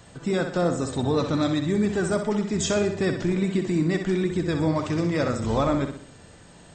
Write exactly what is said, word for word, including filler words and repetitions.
Партијата за слободата на медиумите, за политичарите, приликите и неприликите во Македонија разговараме